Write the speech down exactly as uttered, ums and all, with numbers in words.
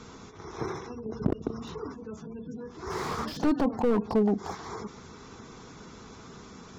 Что такое клуб?